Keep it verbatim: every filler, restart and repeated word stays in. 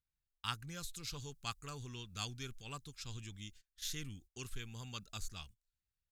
আগ্নেয়াস্ত্রসহ পাকড়াও হল দাউদের পলাতক সহযোগী শেরু ওরফে মোহাম্মদ আসলাম।